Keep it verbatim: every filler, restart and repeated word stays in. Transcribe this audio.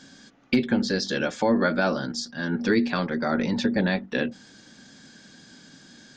It consisted of four ravelins and three counterguard interconnected.